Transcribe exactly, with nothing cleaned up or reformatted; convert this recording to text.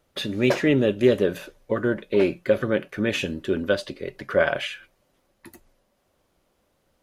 Dmitry Medvedev ordered a government commission to investigate the crash.